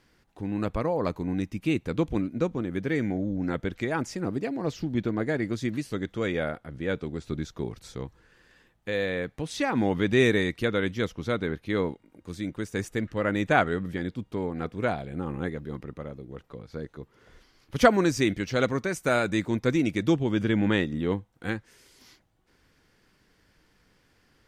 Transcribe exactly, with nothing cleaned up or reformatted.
con una parola, con un'etichetta. Dopo, dopo ne vedremo una, perché anzi no, vediamola subito, magari così, visto che tu hai avviato questo discorso. Eh, possiamo vedere, chiedo alla regia, scusate perché io così in questa estemporaneità, perché viene tutto naturale, no? Non è che abbiamo preparato qualcosa, ecco. Facciamo un esempio, cioè la protesta dei contadini, che dopo vedremo meglio, eh?